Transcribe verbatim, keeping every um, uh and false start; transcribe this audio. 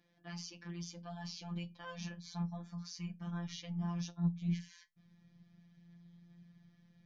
ainsi que les séparations d'étages sont renforcées par un chaînage en tuf.